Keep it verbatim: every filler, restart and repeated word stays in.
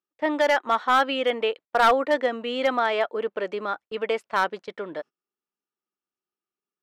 തീർത്ഥങ്കര മഹാവീരന്റെ പ്രൗഢഗംഭീരമായ ഒരു പ്രതിമ ഇവിടെ സ്ഥാപിച്ചിട്ടുണ്ട്.